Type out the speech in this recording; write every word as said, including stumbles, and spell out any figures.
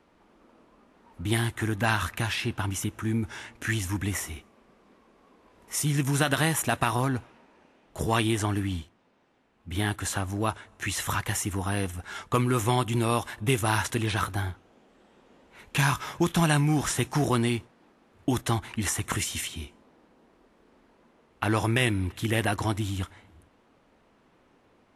bien que le dard caché parmi ses plumes puisse vous blesser. S'il vous adresse la parole, croyez en lui, bien que sa voix puisse fracasser vos rêves, comme le vent du nord dévaste les jardins. Car autant l'amour s'est couronné, autant il s'est crucifié. Alors même qu'il aide à grandir